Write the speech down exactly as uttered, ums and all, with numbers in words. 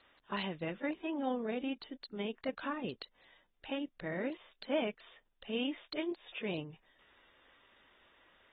I have everything all ready to make the kite. Paper, sticks, paste, and string.